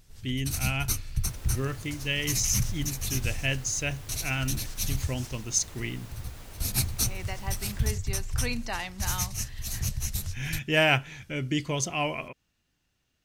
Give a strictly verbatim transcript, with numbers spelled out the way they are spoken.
been a working days into the headset and in front of the screen. Okay, that has increased your screen time now. Yeah, uh, because our